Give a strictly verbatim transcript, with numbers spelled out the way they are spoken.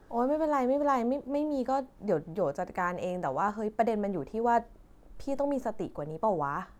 โอ๊ยไม่เป็นไรไม่เป็นไรไม่ไม่มีก็เดี๋ยวเดี๋ยวจัดการเองแต่ว่าเฮ้ยประเด็นมันอยู่ที่ว่าพี่ต้องมีสติกว่านี้เปล่าวะ